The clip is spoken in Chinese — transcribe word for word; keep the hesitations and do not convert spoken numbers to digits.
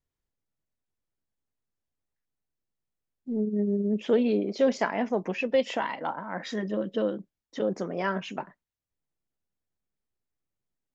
嗯，所以就小 F 不是被甩了，而是就就就怎么样是吧？